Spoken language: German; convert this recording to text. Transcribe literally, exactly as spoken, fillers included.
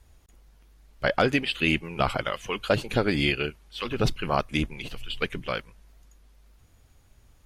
Bei all dem Streben nach einer erfolgreichen Karriere sollte das Privatleben nicht auf der Strecke bleiben.